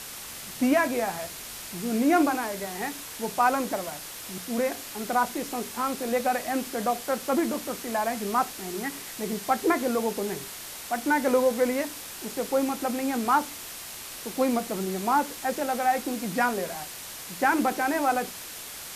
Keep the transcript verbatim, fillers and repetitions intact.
दिया गया है, जो नियम बनाए गए हैं वो पालन करवाए। पूरे अंतर्राष्ट्रीय संस्थान से लेकर एम्स के डॉक्टर, सभी डॉक्टर चिल्ला रहे हैं कि मास्क पहनिए, लेकिन पटना के लोगों को नहीं। पटना के लोगों के लिए उससे कोई मतलब नहीं है, मास्क तो कोई मतलब नहीं है। मास्क ऐसे लग रहा है कि उनकी जान ले रहा है। जान बचाने वाला